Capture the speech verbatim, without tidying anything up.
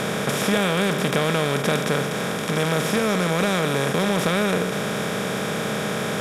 Efectivamente, cabrón, muchachos. Demasiado memorable. Vamos a ver